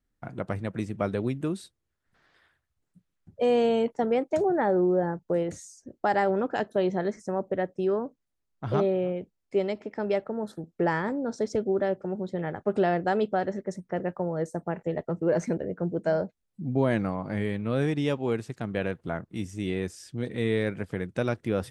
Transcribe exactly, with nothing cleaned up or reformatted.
a la página principal de Windows. Eh, también tengo una duda, pues para uno actualizar el sistema operativo, Ajá. eh, tiene que cambiar como su plan, no estoy segura de cómo funcionará, porque la verdad mi padre es el que se encarga como de esta parte de la configuración de mi computador. Bueno, eh, no debería poderse cambiar el plan. Y si es eh, referente a la activación